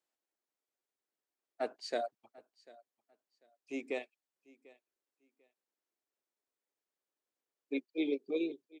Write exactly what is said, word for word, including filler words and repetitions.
अच्छा, अच्छा, अच्छा, ठीक है, ठीक है, ठीक है। बिल्कुल, बिल्कुल।